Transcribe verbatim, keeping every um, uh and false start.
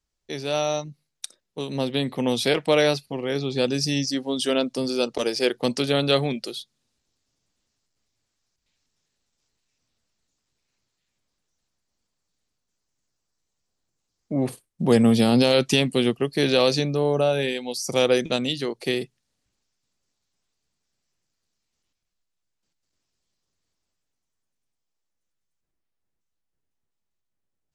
Esa, o más bien conocer parejas por redes sociales sí, sí funciona entonces al parecer. ¿Cuántos llevan ya juntos? Uf, bueno, llevan ya tiempo. Yo creo que ya va siendo hora de mostrar el anillo, que